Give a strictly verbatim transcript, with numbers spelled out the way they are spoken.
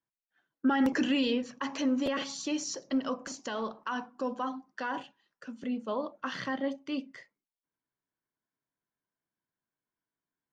Mae'n gryf ac yn ddeallus, yn ogystal â gofalgar, cyfrifol a charedig.